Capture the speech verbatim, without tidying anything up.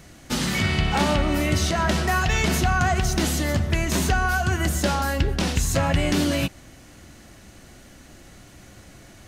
I wish I'd never touched the surface of the sun. Suddenly